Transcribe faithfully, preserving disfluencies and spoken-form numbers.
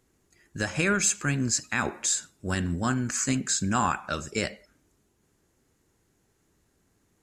The hair springs out when one thinks not of it.